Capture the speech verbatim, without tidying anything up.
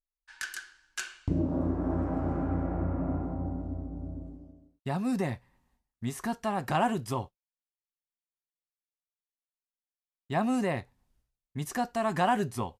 やむで見つかったらガラるぞ。やむで見つかったらガラるぞ。